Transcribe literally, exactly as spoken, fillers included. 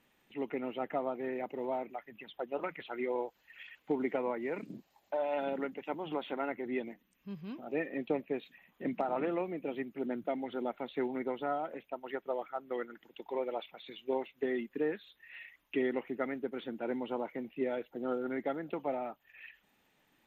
es lo que nos acaba de aprobar la agencia española, que salió publicado ayer. Uh, lo empezamos la semana que viene. Uh-huh. ¿Vale? Entonces, en paralelo, mientras implementamos en la fase uno y dos A, estamos ya trabajando en el protocolo de las fases dos, B y tres, que lógicamente presentaremos a la Agencia Española del Medicamento para